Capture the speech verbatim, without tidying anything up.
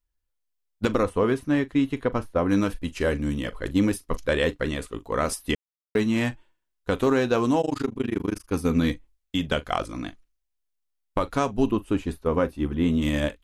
Добросовестная критика поставлена в печальную необходимость повторять по нескольку раз те решения, которые давно уже были высказаны и доказаны. Пока будут существовать явления